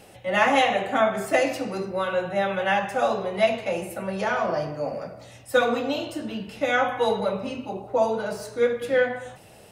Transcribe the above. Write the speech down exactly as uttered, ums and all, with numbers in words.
And I had a conversation with one of them, and I told them, in that case, some of y'all ain't going. So we need to be careful when people quote a scripture.